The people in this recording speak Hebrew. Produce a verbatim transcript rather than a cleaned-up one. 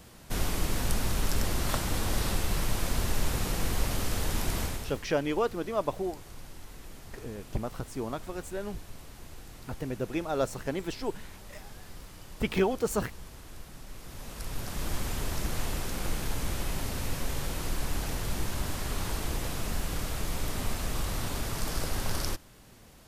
עכשיו, כשאני רואה, אתם יודעים, הבחור כמעט חצי עונה כבר אצלנו, אתם מדברים על השחקנים, ושוב, תקראו את השחקנים.